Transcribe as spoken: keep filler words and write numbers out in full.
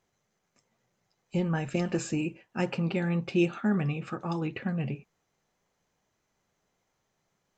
In my fantasy, I can guarantee harmony for all eternity.